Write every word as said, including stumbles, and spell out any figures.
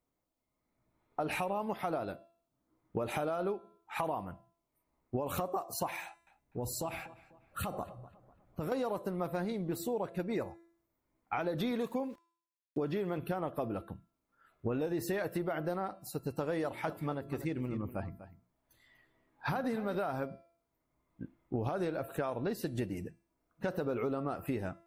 الحرام حلالا والحلال حراما، والخطأ صح والصح خطأ. تغيرت المفاهيم بصورة كبيرة على جيلكم وجيل من كان قبلكم، والذي سيأتي بعدنا ستتغير حتما الكثير من المفاهيم. هذه المذاهب وهذه الأفكار ليست جديدة، كتب العلماء فيها